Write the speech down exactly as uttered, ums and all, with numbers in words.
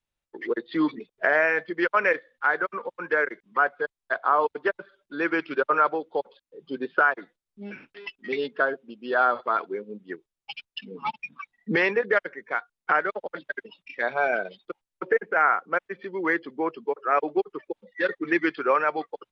will sue me. And to be honest, I don't own Derek, but uh, I'll just leave it to the Honorable Court to decide. Me can be here for we will give. Me and Derek, I don't own Derek. So since uh, my civil way to go to court, I will go to court just to leave it to the Honorable Court